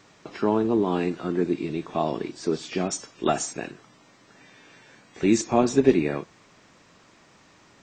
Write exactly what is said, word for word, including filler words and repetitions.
drawing a line under the inequality, so it's just less than. Please pause the video